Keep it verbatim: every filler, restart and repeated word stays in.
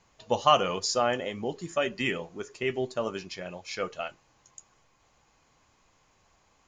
Bojado sign a multi-fight deal with cable television channel Showtime.